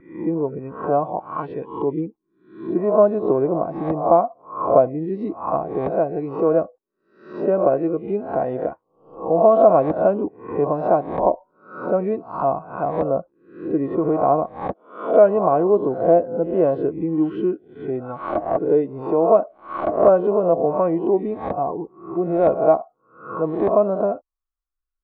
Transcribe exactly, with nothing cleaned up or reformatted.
兵种肯定非常好，而且多兵。这地方就走了一个马七进八，缓兵之计啊，等于赛车给你较量，先把这个兵赶一赶，红方上马就看住，黑方下底炮，将军啊，然后呢这里退回打马，这儿你马如果走开，那必然是兵丢失，所以呢不得已经交换，换了之后呢，红方于多兵啊，问题也不大。那么对方呢，他